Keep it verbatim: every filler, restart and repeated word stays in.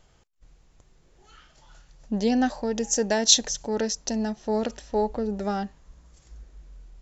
где находится датчик скорости на ford focus два